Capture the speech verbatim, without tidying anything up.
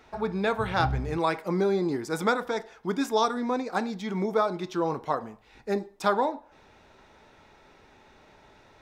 That would never happen in like a million years. As a matter of fact, with this lottery money, I need you to move out and get your own apartment. And Tyrone,